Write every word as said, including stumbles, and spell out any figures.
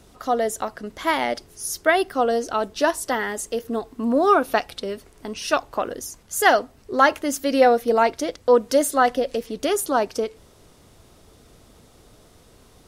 collars are compared, spray collars are just as, if not more effective than shock collars. So, like this video if you liked it, or dislike it if you disliked it.